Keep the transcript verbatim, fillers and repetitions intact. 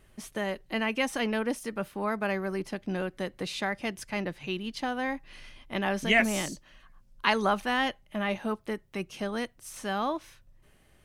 that, and I guess I noticed it before, but I really took note that the shark heads kind of hate each other. And I was like, yes. man, I love that. And I hope that they kill itself.